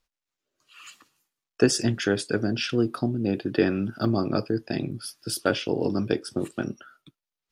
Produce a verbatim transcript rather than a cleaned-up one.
This interest eventually culminated in, among other things, the Special Olympics movement.